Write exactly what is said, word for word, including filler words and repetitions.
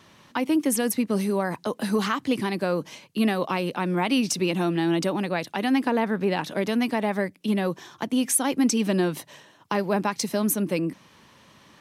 I think there's loads of people who are who happily kind of go, you know, I, I'm ready to be at home now and I don't want to go out. I don't think I'll ever be that. Or I don't think I'd ever, you know, at the excitement even of, I went back to film something